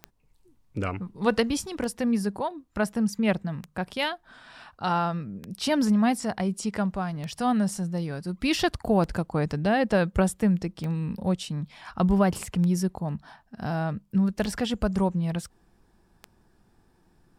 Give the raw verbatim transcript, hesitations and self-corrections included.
Да. Вот объясни простым языком, простым смертным, как я, чем занимается ай ти-компания, что она создает. Пишет код какой-то, да, это простым таким очень обывательским языком. Ну вот расскажи подробнее.